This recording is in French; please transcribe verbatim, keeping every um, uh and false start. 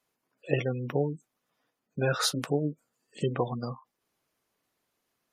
Eilenbourg, Merseburg et Borna.